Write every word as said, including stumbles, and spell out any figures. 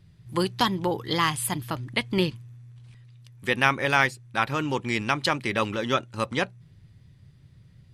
với toàn bộ là sản phẩm đất nền. Vietnam Airlines đạt hơn một nghìn năm trăm tỷ đồng lợi nhuận hợp nhất